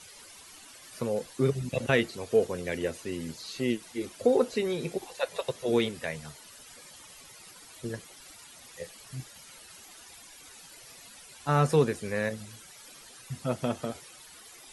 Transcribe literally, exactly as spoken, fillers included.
その、うどんが第一の候補になりやすいし、高知に行こうとしたらちょっと遠いみたいな。なってああ、そうですね。